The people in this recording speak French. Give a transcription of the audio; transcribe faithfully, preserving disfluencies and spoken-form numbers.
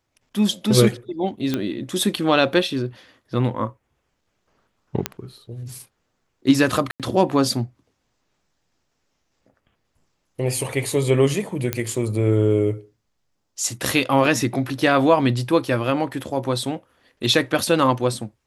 Tous, tous ceux Ouais. qui y vont, ils ont- tous ceux qui vont à la pêche, ils, ils en ont un. En poisson. Et ils attrapent que trois poissons. On est sur quelque chose de logique ou de quelque chose de... C'est très, en vrai, c'est compliqué à voir, mais dis-toi qu'il y a vraiment que trois poissons et chaque personne a un poisson.